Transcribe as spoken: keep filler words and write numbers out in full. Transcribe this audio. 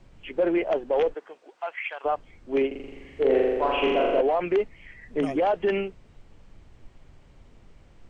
جبروي از باودك افشر و دوام به یادن